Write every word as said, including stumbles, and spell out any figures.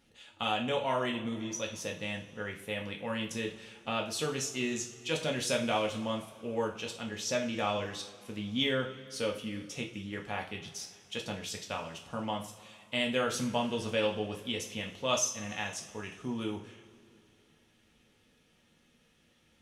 Uh, no R-rated movies, like you said, Dan, very family-oriented. Uh, the service is just under seven dollars a month or just under seventy dollars for the year. So if you take the year package, it's just under six dollars per month. And there are some bundles available with E S P N Plus and an ad-supported Hulu.